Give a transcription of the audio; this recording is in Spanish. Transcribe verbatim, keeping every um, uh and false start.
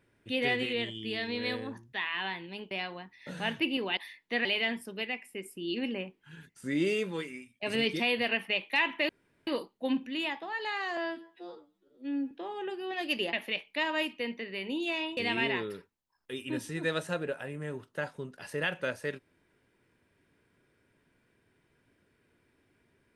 Que era divertido, a mí Entretenido, me eh. gustaban, me encantaba agua. Aparte que igual te eran súper accesibles. Sí, pues, y- y si que- Aprovecháis de refrescarte, cumplía toda la, to- mm, todo lo que uno quería. Refrescaba y te entretenía y era sí, barato. eh. Y y no sé si te pasaba, pero a mí me gustaba jun- hacer harta, hacer